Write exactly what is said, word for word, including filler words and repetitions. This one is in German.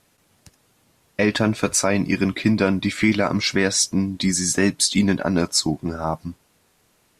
Eltern verzeihen ihren Kindern die Fehler am schwersten, die sie selbst ihnen anerzogen haben.